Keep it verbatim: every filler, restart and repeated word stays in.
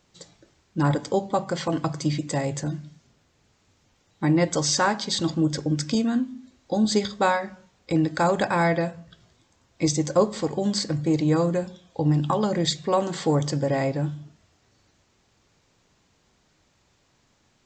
naar het oppakken van activiteiten. Maar net als zaadjes nog moeten ontkiemen, onzichtbaar in de koude aarde, is dit ook voor ons een periode om in alle rust plannen voor te bereiden.